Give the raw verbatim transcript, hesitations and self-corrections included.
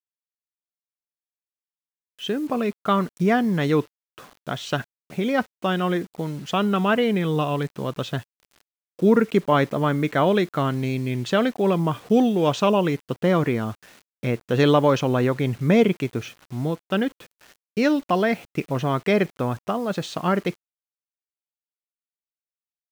Symboliikka on jännä juttu. Tässä hiljattain oli, kun Sanna Marinilla oli tuota se kurkipaita vai mikä olikaan, niin, niin se oli kuulemma hullua salaliittoteoriaa, että sillä voisi olla jokin merkitys, mutta nyt Iltalehti osaa kertoa tällaisessa artikkelissa